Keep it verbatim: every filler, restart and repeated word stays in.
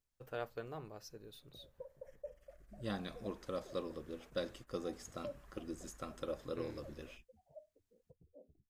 taraflarından mı bahsediyorsunuz? Yani o taraflar olabilir. Belki Kazakistan, Kırgızistan tarafları olabilir.